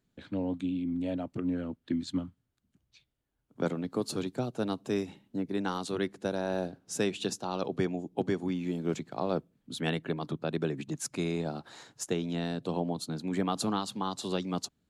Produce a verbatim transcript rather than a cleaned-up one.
technologií mě naplňuje optimismem. Veroniko, co říkáte na ty někdy názory, které se ještě stále objevují, že někdo říká, ale změny klimatu tady byly vždycky a stejně toho moc nezmůžeme. A co nás má co zajímat, co